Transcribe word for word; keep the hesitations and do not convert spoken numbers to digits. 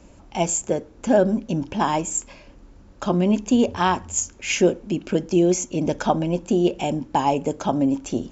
As the term implies, community arts should be produced in the community and by the community.